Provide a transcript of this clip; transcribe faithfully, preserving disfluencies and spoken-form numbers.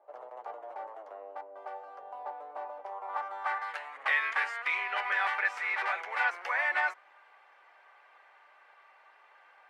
El destino me ha ofrecido algunas buenas